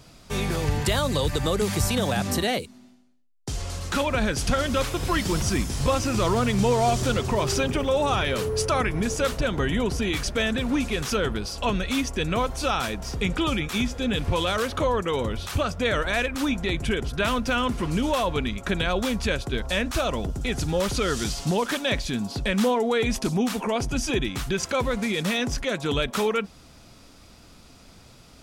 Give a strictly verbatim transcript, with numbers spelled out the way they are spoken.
Download the Moto Casino app today. Coda has turned up the frequency. Buses are running more often across Central Ohio. Starting this September, you'll see expanded weekend service on the east and north sides, including Eastern and Polaris corridors. Plus, there are added weekday trips downtown from New Albany, Canal Winchester, and Tuttle. It's more service, more connections, and more ways to move across the city. Discover the enhanced schedule at Coda.